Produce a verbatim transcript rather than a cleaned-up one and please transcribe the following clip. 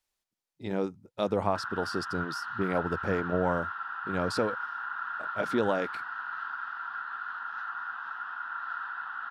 you know, other hospital systems being able to pay more, you know, so I feel like